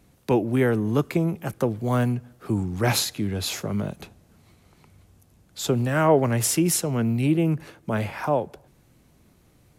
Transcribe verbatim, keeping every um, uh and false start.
but we are looking at the one who rescued us from it. So now when I see someone needing my help,